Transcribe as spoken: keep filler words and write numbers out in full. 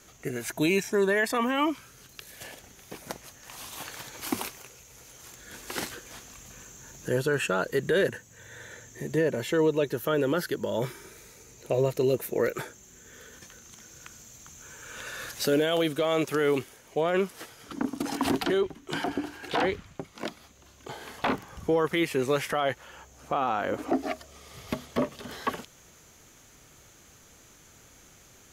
Did it squeeze through there somehow? There's our shot. It did. It did. I sure would like to find the musket ball. I'll have to look for it. So now we've gone through one, two, three, four pieces. Let's try five.